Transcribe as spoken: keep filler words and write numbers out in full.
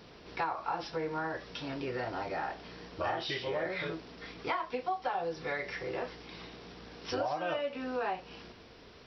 got us way more candy than I got last year. People liked it. Yeah, people thought it was very creative. So that's what I do. I